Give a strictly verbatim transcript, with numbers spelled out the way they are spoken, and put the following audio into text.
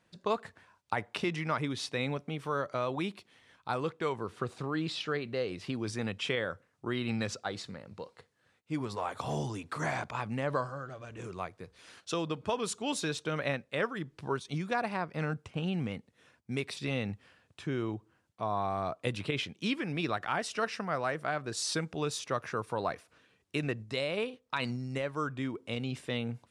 book. I kid you not, he was staying with me for a week. I looked over for three straight days. He was in a chair reading this Iceman book. He was like, holy crap, I've never heard of a dude like this. So the public school system and every person, you got to have entertainment mixed in to uh, education. Even me, like I structure my life. I have the simplest structure for life. In the day, I never do anything